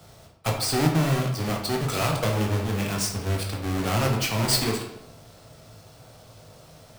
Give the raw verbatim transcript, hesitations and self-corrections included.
absurden, so eine absurde Gratwanderung in der ersten Hälfte, wo Lana Wachowski auf